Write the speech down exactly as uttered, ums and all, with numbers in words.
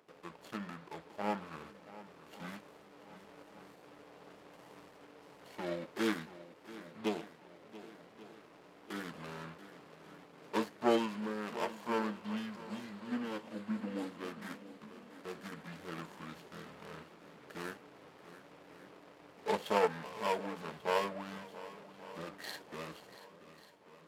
attended upon him. See? So, hey, look. Hey, man. Us brothers, man, I firmly believe we, we not gonna be the ones that get, that get beheaded for this thing, man. Okay? Us out in highways and byways, that's, that's